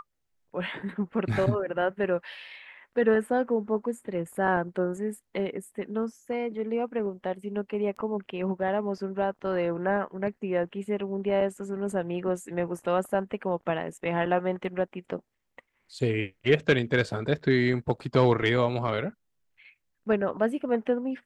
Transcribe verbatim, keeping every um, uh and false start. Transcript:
por, por todo, ¿verdad? Pero, pero estaba como un poco estresada, entonces, eh, este, no sé, yo le iba a preguntar si no quería como que jugáramos un rato de una, una actividad que hicieron un día de estos unos amigos, y me gustó bastante como para despejar la mente un ratito. Sí, esto era interesante. Estoy un poquito aburrido, vamos a ver. Bueno, básicamente es muy